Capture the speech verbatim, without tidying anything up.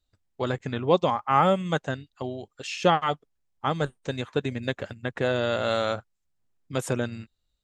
ولكن الوضع عامة أو الشعب عامة يقتدي منك أنك مثلا